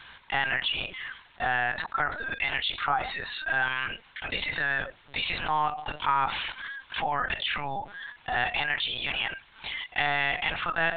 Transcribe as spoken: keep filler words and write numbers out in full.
energy uh, energy crisis. Um, this is a this is not the path for a true uh, energy union. Uh, and for that,